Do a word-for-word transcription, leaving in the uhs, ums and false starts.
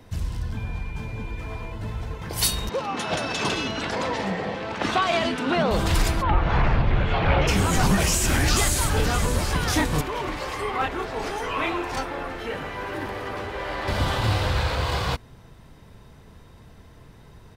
Fire at will. Triple. Quadruple. Quintuple kill.